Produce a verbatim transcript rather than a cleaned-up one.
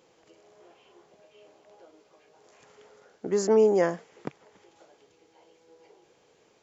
без меня